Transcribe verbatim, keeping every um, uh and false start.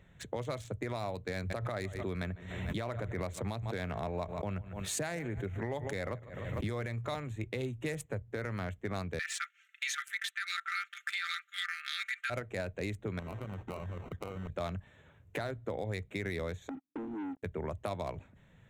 Osassa tila-autojen takaistuimen jalkatilassa mattojen alla on säilytyslokerot, joiden kansi ei kestä törmäystilanteessa. Isofix-telakan tukijalan korona onkin tärkeää, että istuimen asennusvaiheessa toimitaan käyttöohjekirjoissa tulla tavalla.